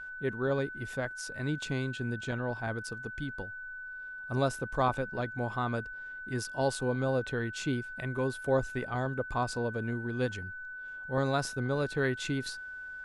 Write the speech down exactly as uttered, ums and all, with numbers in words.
it rarely effects any change in the general habits of the people, unless the prophet, like Muhammad, is also a military chief and goes forth the armed apostle of a new religion, or unless the military chiefs